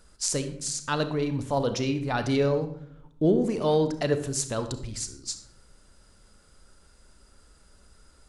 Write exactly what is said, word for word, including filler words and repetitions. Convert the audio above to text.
Saints, allegory, mythology, the ideal, all the old edifice fell to pieces.